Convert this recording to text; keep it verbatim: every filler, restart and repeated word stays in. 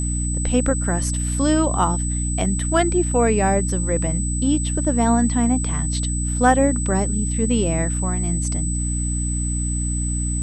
The paper crust flew off, and twenty-four yards of ribbon, each with a valentine attached, fluttered brightly through the air for an instant.